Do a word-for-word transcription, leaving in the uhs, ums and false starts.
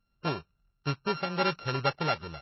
ଟିପୁ ସାଙ୍ଗରେ ଖେଳିବାକୁ ଲାଗିଲା।